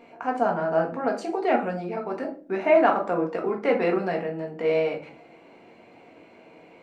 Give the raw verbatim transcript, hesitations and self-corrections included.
하잖아. 나 몰라. 친구들이랑 그런 얘기 하거든? 왜 해외 나갔다 올 때, 올 때 메로나 이랬는데